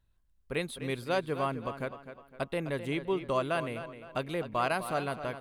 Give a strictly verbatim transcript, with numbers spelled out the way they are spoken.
Prince Mirza ਜਵਾਨ Bakht ਅਤੇ ਨਜੀਬ ਉਲ ਦੌਲਾ ਨੇ ਅਗਲੇ ਬਾਰਾਂ ਸਾਲਾਂ ਤੱਕ